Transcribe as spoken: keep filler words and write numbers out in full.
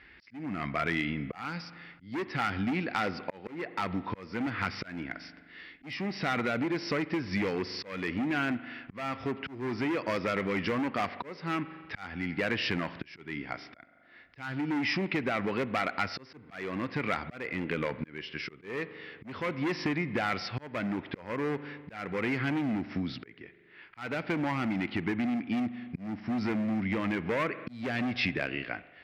اصلیمونم برای این بحث یه تحلیل از آقای ابوکاظم حسنی است. ایشون سردبیر سایت ضیاءالصالحینن و خب تو حوزه آذربایجان و قفقاز هم تحلیلگر شناخته شده ای هستن. تحلیل ایشون که در واقع بر اساس بیانات رهبر انقلاب نوشته شده میخواد یه سری درس ها و نکته ها رو درباره همین نفوذ بگه. هدف ما همینه که ببینیم این نفوذ موریانه‌وار یعنی چی دقیقاً.